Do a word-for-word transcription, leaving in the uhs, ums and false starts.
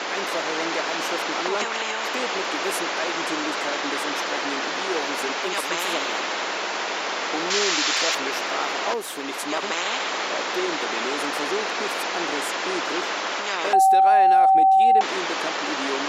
Einfache Renderhandschriften anlangt, steht mit gewissen Eigentümlichkeiten des entsprechenden Regierungs in engsten Zusammenhang. Um nun die betreffende Sprache ausfindig zu machen, bleibt dem, der die Lösung versucht, nichts anderes übrig, als der Reihe nach mit jedem ihm bekannten Idiom